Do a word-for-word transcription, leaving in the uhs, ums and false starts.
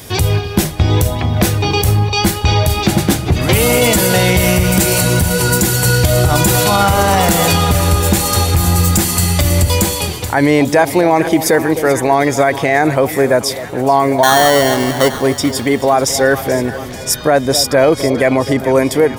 Really, I'm fine. I mean, definitely want to keep surfing for as long as I can. Hopefully that's a long while, and hopefully teach the people how to surf and spread the stoke and get more people into it.